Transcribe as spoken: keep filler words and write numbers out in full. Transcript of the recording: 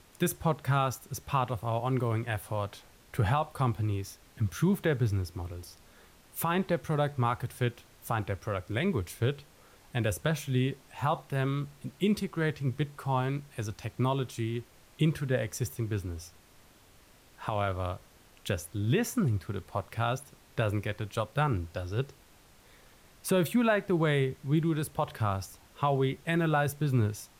This podcast is part of our ongoing effort to help companies improve their business models, find their product market fit, find their product language fit, and especially help them in integrating Bitcoin as a technology into their existing business. However, just listening to the podcast doesn't get the job done, does it? So if you like the way we do this podcast, how we analyze business,